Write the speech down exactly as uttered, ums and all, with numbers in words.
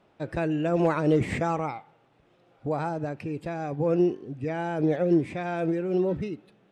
تكلم عن الشرع، وهذا كتاب جامع شامل مفيد.